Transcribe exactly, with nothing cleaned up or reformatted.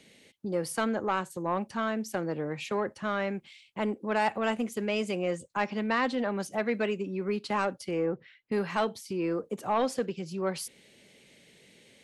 you know, some that last a long time, some that are a short time. And what I what I think is amazing is I can imagine almost everybody that you reach out to who helps you, it's also because you are